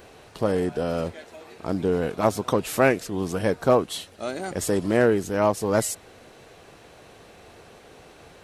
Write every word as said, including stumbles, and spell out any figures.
played uh, under also Coach Franks, who was the head coach oh, yeah. at Saint Mary's. They also that's